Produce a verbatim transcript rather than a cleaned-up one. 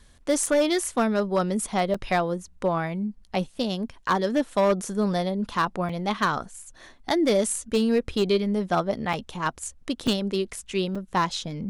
This latest form of woman's head apparel was born, I think, out of the folds of the linen cap worn in the house, and this, being repeated in the velvet nightcaps, became the extreme of fashion.